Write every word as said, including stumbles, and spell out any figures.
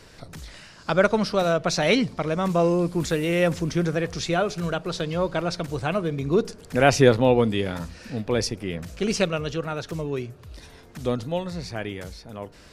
A veure com s'ho ha de passar ell. Parlem amb el conseller en funcions de Drets Socials, l'honorable senyor Carles Campuzano. Benvingut. Gràcies, molt bon dia. Un plaer ser aquí. Què li semblen les jornades com avui? Doncs molt necessàries. En el